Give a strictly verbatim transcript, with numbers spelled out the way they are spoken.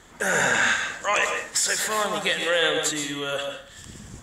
Right, so finally getting around to uh,